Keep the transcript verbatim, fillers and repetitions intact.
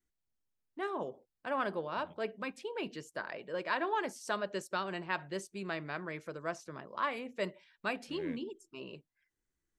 No, I don't want to go up. Like my teammate just died. Like, I don't want to summit this mountain and have this be my memory for the rest of my life. And my team mm. needs me.